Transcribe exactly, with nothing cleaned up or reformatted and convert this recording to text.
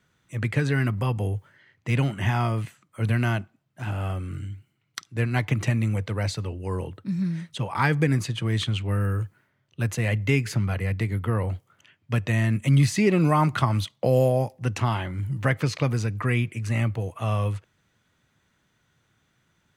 And because they're in a bubble, they don't have, or they're not, um, they're not contending with the rest of the world. Mm-hmm. So I've been in situations where, let's say I dig somebody, I dig a girl, but then, and you see it in rom-coms all the time. Breakfast Club is a great example of